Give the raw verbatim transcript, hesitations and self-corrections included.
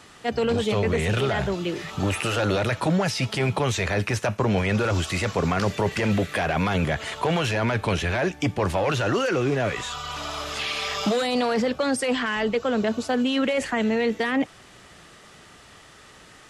A todos los Gusto oyentes verla. de W. Gusto saludarla. ¿Cómo así que un concejal que está promoviendo la justicia por mano propia en Bucaramanga? ¿Cómo se llama el concejal? Y por favor, salúdelo de una vez. Bueno, es el concejal de Colombia Justas Libres, Jaime Beltrán.